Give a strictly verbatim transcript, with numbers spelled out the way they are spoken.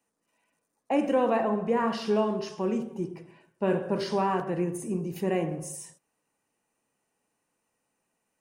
Ei drova aunc bia slonsch politic per perschuader ils indifferents.